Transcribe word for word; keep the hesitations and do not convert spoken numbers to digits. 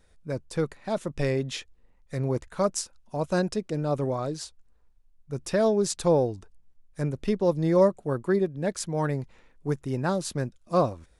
that took half a page, and with cuts, authentic and otherwise, the tale was told, and the people of New York were greeted next morning with the announcement of